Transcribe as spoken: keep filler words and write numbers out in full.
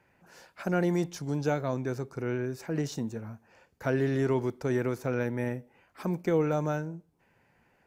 하나님이 죽은 자 가운데서 그를 살리신지라 갈릴리로부터 예루살렘에 함께 올라만